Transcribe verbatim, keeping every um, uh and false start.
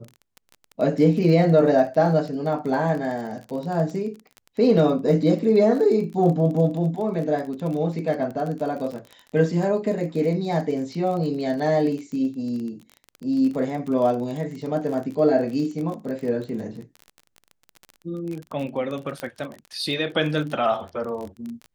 O estoy escribiendo, redactando, haciendo una plana, cosas así. Fino, estoy escribiendo y pum, pum, pum, pum, pum, mientras escucho música, cantando y toda la cosa. Pero si es algo que requiere mi atención y mi análisis y, y, por ejemplo, algún ejercicio matemático larguísimo, prefiero el silencio. Mm, Concuerdo perfectamente. Sí depende del trabajo, pero